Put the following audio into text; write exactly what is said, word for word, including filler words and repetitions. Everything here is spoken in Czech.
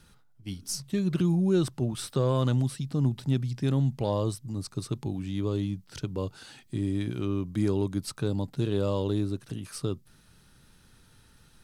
víc. Těch druhů je spousta, nemusí to nutně být jenom plast. Dneska se používají třeba i biologické materiály, ze kterých se